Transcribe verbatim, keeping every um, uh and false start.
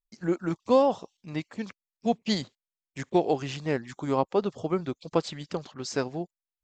Le le corps n'est qu'une copie du corps originel. Du coup, il y aura pas de problème de compatibilité entre le cerveau